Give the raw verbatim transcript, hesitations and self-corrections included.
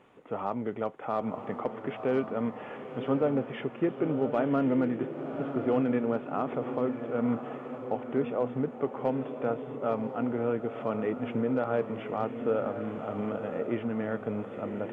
zu haben geglaubt haben, auf den Kopf gestellt. Ähm, ich muss schon sagen, dass ich schockiert bin, wobei man, wenn man die Diskussion in den U S A verfolgt, ähm, auch durchaus mitbekommt, dass ähm, Angehörige von ethnischen Minderheiten, Schwarze, ähm, ähm, Asian Americans, ähm,